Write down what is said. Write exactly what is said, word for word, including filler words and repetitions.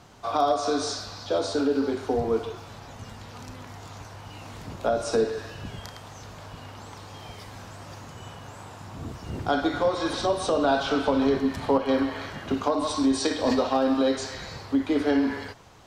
Passes just a little bit forward. That's it. And because it's not so natural for him, for him to constantly sit on the hind legs, we give him